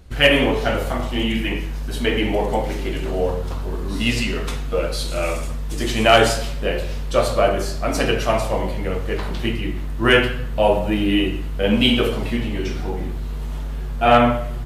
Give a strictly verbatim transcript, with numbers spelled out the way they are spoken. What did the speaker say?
Depending on what kind of function you're using, this may be more complicated or, or easier, but uh, it's actually nice that just by this uncentered transform you can get completely rid of the uh, need of computing your Jacobian. Um,